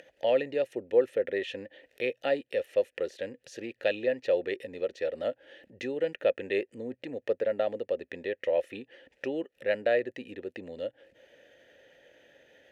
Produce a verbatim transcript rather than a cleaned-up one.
all India football federation, A I F F president Shri Kalyan Chaubey എന്നിവർ ചേർന്ന് Durand കപ്പിൻ്റെ നൂറ്റി മുപ്പത്തിരണ്ടാമത് പതിപ്പിൻ്റെ ട്രോഫി ടൂർ രണ്ടായിരത്തി ഇരുപത്തി മൂന്ന്